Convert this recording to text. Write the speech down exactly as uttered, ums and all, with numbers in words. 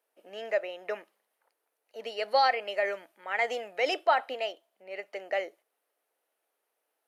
நீங்க வேண்டும். இது எவ்வாறு நிகழும்? மனதின் வெளிப்பாட்டினை நிறுத்துங்கள்.